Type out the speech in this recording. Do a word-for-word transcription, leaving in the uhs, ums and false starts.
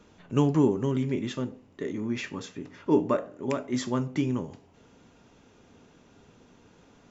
no bro no limit this one that you wish was free oh but what is one thing know